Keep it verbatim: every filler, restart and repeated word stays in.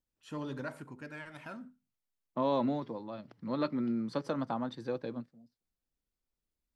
شغل جرافيك وكده يعني حلو. اه موت والله، نقول لك من مسلسل ما اتعملش ازاي تقريبا في مصر.